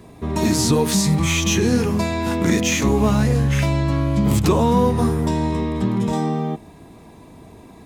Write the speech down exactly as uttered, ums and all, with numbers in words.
І зовсім щиро відчуваєш вдома.